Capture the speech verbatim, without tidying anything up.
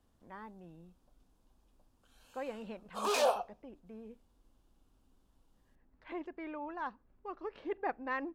ด้านนี้ก็ยังเห็นทำตัวปกติดีใครจะไปรู้ล่ะว่าเขาคิดแบบนั้น